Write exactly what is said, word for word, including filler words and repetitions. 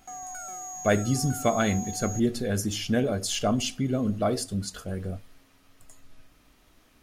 Bei diesem Verein etablierte er sich schnell als Stammspieler und Leistungsträger.